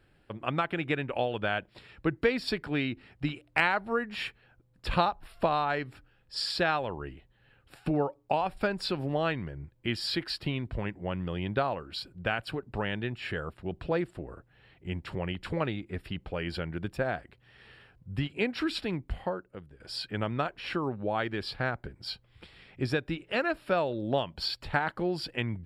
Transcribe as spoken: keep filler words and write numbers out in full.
I'm not going to get into all of that. But basically, the average top five salary for offensive linemen is sixteen point one million dollars. That's what Brandon Scherff will play for in twenty twenty if he plays under the tag. The interesting part of this, and I'm not sure why this happens, is that the N F L lumps tackles and